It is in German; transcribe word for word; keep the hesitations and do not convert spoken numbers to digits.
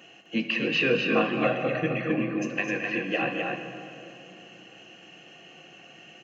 Die Kirche Maria Verkündigung ist eine Filiale